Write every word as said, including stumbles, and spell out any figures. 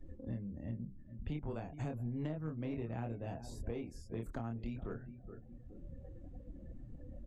and, and people that have never made it out of that space. They've gone deeper.